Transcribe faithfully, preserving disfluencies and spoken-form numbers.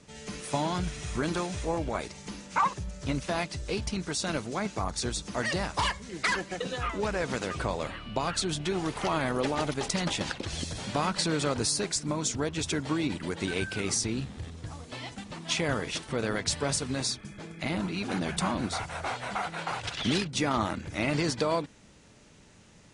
Fawn, brindle, or white. In fact, eighteen percent of white boxers are deaf. Whatever their color, boxers do require a lot of attention. Boxers are the sixth most registered breed with the A K C, cherished for their expressiveness and even their tongues. Meet John and his dog.